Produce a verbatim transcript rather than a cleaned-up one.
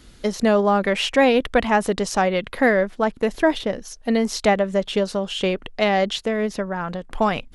is no longer straight but has a decided curve like the thrushes, and instead of the chisel-shaped edge there is a rounded point.